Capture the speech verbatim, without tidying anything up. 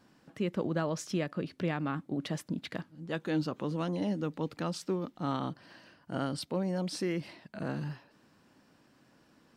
tieto udalosti ako ich priama účastníčka. Ďakujem za pozvanie do podcastu a spomínam si